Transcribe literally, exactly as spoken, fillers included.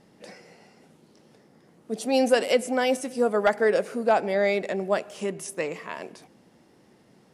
Which means that it's nice if you have a record of who got married and what kids they had.